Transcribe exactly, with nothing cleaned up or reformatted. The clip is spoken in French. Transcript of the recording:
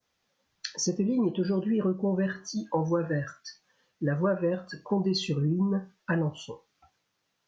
Cette ligne est aujourd'hui reconvertie en voie verte, la voie verte Condé-sur-Huisne - Alençon.